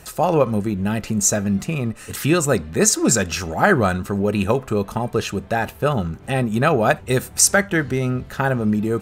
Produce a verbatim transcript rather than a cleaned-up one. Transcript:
Follow-up movie, nineteen seventeen, it feels like this was a dry run for what he hoped to accomplish with that film. And you know what? If Spectre being kind of a mediocre